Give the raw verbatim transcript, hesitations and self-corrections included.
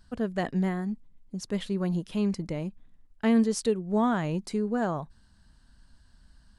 thought of that man, especially when he came today, I understood why too well.